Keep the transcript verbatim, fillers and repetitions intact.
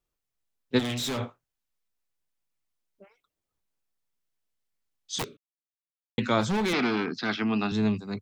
내주시죠. 수 그러니까 스무 개를 제가 질문 던지면 되는